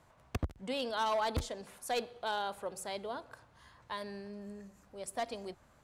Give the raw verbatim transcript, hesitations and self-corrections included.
doing our addition side, uh, from side work, and we are starting with